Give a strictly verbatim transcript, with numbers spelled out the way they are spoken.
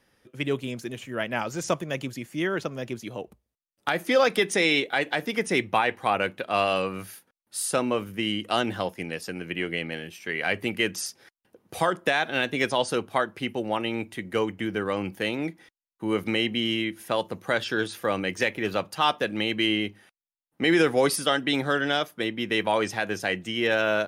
video games industry right now? Is this something that gives you fear or something that gives you hope? I feel like it's a, I, I think it's a byproduct of some of the unhealthiness in the video game industry. I think it's part that, and I think it's also part people wanting to go do their own thing, who have maybe felt the pressures from executives up top that maybe maybe their voices aren't being heard enough. Maybe they've always had this idea